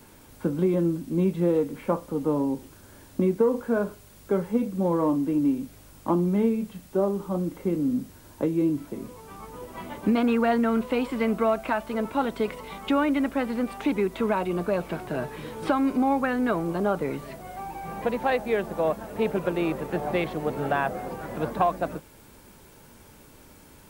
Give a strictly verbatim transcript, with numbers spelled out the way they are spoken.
sa bblion nídéag seachtó. Ní dócha gur hiig mór an daoine an méid dul chun cinn a dhéanfaí. Many well-known faces in broadcasting and politics joined in the President's tribute to Radio na Gaeltachta, some more well-known than others. twenty-five years ago, people believed that this station wouldn't last. There was talk that the